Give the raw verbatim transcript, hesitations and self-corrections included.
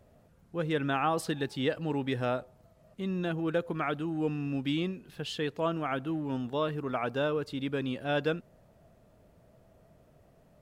وهي المعاصي التي يأمر بها: إنه لكم عدو مبين، فالشيطان عدو ظاهر العداوة لبني آدم،